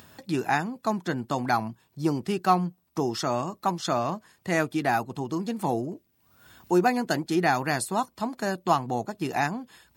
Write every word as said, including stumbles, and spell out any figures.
Dự án công trình tồn động, dừng thi công, trụ sở, công sở theo chỉ đạo của Thủ tướng Chính phủ. Ủy ban nhân dân tỉnh chỉ đạo rà soát thống kê toàn bộ các dự án